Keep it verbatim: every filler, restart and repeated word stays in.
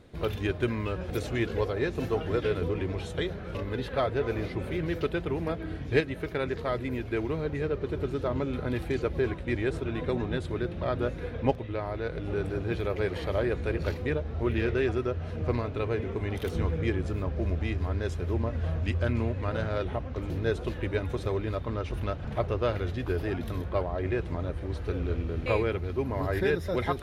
قد يتم تسويه وضعياتهم، دونك هذا انا اللي مش صحيح، مانيش قاعد هذا اللي نشوف فيه، مي بوتيتر هما هذه فكره اللي قاعدين يتداولوها، اللي هذا بوتيتر زاد عمل ان افي دابيل كبير ياسر، اللي كونوا الناس ولات قاعده مقبله على الهجره غير الشرعيه بطريقه كبيره، واللي هذا زاد فما ان ترافاي دو كوميونيكاسيون كبير يلزمنا نقوموا به مع الناس هذوما، لانه معناها الحق الناس تلقي بانفسها، ولينا قلنا شفنا حتى ظاهره جديده هذه اللي تلقاو عائلات معناها في وسط القوارب هذوما وعائلات، والحق